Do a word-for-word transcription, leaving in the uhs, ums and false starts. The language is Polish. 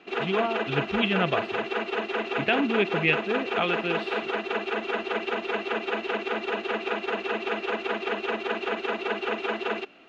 mówiła, że pójdzie na basen. I tam były kobiety, ale też...